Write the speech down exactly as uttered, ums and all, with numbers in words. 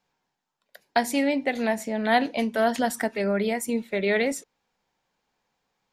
Ha sido internacional en todas las categorías inferiores